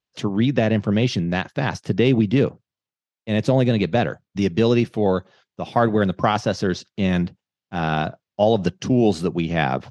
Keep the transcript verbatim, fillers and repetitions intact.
to read that information that fast. Today we do. And it's only going to get better. The ability for the hardware and the processors and uh, all of the tools that we have